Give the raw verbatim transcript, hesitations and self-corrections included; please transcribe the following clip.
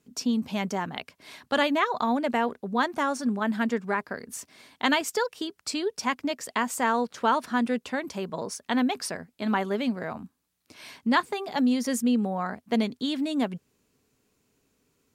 nineteen pandemic, but I now own about one thousand one hundred records, and I still keep two Technics S L twelve hundred turntables and a mixer in my living room. Nothing amuses me more than an evening of